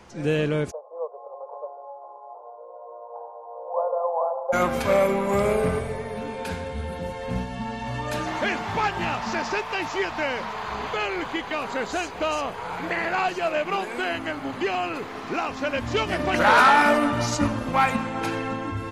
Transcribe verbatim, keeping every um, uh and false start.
de lo defensivo que España sesenta y siete, Bélgica sesenta, medalla de bronce en el Mundial, la selección española.